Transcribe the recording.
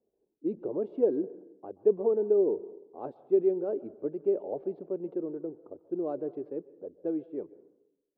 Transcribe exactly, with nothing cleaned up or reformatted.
ఈ కమర్షియల్ అద్దె భవనంలో ఆశ్చర్యంగా ఇప్పటికే ఆఫీసు ఫర్నిచర్ ఉండడం ఖర్చును ఆదా చేసే పెద్ద విషయం.